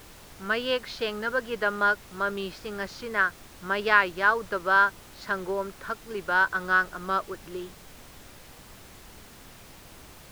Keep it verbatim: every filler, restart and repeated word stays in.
ꯃꯌꯦꯛ ꯁꯦꯡꯅꯕꯒꯤꯗꯃꯛ ꯃꯃꯤꯁꯤꯡ ꯑꯁꯤꯅ ꯃꯌꯥ ꯌꯥꯎꯗꯕ ꯁꯪꯒꯣꯝ ꯊꯛꯂꯤꯕ ꯑꯉꯥꯡ ꯑꯃ ꯎꯠꯂꯤ꯫